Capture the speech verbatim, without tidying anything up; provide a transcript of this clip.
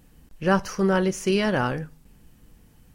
rationaliserar,